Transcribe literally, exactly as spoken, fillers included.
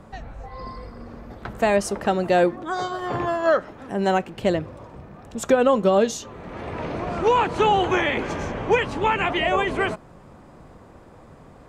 Ferris will come and go, and then I can kill him. What's going on, guys? What's all this? Which one of you is res-